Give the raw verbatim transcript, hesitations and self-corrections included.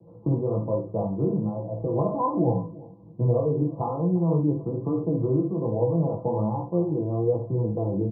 He was going to play some dream. I, I said, what about one? You know, is he kind? You know, is he a three-person booth with a woman and a former athlete? You know, yes, he has done a good